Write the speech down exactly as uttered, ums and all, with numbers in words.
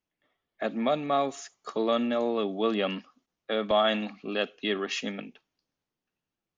At Monmouth, Colonel William Irvine led the regiment.